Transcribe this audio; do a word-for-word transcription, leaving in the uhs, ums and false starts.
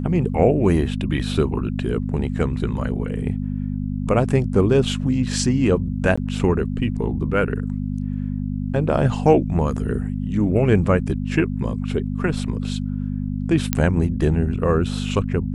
I mean always to be civil to Tip when he comes in my way, but I think the less we see of that sort of people, the better. And I hope, Mother, you won't invite the Chipmunks at Christmas. These family dinners are such a